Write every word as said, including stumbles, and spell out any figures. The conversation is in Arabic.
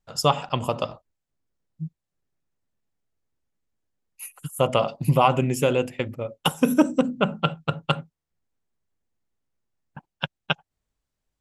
صح أم خطأ؟ خطأ. بعض النساء لا تحبها.